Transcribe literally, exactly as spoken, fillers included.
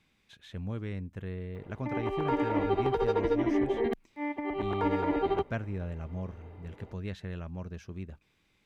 se mueve entre la contradicción entre la obediencia a los dioses y la pérdida del amor, del que podía ser el amor de su vida.